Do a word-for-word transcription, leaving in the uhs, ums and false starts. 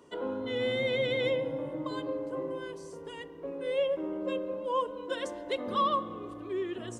Niemand tröstet müden Mundes, die kampfmüdes